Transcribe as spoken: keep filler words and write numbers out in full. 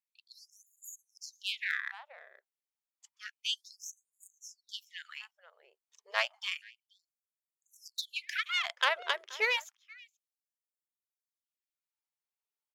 Yeah. Better. Yeah, thank you. Definitely. Definitely. Night and day. You kinda I'm I'm curious